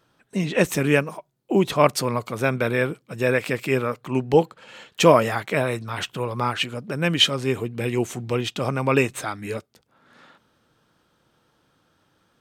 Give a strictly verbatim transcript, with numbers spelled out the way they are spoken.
És egyszerűen úgy harcolnak az emberért, a gyerekekért, a klubok, csalják el egymástól a másikat, mert nem is azért, hogy be jó futballista, hanem a létszám miatt.